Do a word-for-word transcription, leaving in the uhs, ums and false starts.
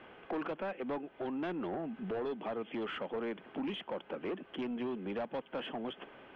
কলকাতা এবং অন্যান্য বড় ভারতীয় শহরের পুলিশ কর্তাদের কেন্দ্রীয় নিরাপত্তা সংস্থা